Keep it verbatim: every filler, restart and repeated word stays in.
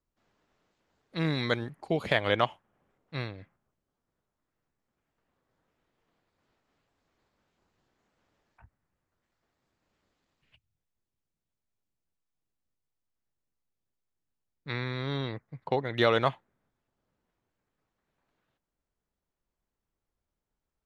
อืมเป็นคู่แข่งเลยเนาะอืมอืมโค้กอย่างเดียวเลยเนาะ